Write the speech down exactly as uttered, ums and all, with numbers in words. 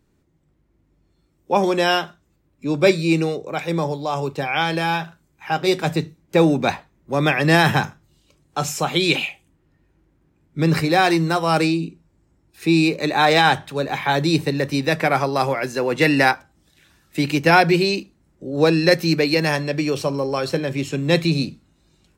وهنا يبين رحمه الله تعالى حقيقة التوبة ومعناها الصحيح من خلال النظر في الآيات والأحاديث التي ذكرها الله عز وجل في كتابه والتي بينها النبي صلى الله عليه وسلم في سنته